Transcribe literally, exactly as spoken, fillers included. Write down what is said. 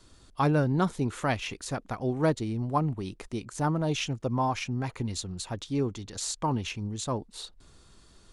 I learned nothing fresh except that already in one week the examination of the Martian mechanisms had yielded astonishing results.